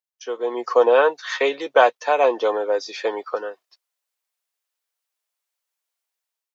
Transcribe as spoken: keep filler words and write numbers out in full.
تجربه می‌کنند خیلی بدتر انجام وظیفه می‌کنند.